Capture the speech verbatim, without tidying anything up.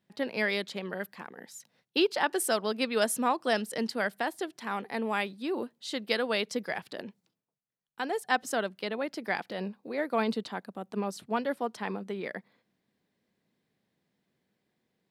Area Chamber of Commerce. Each episode will give you a small glimpse into our festive town and why you should get away to Grafton. On this episode of Getaway to Grafton, we are going to talk about the most wonderful time of the year,